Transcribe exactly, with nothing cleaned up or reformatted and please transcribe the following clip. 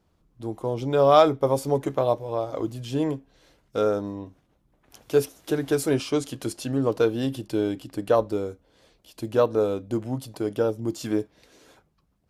Donc en général, pas forcément que par rapport à- au DJing, euh, qu'est-ce- quelles, quelles sont les choses qui te stimulent dans ta vie, qui te, qui te gardent, euh, qui te gardent euh, debout, qui te gardent motivé?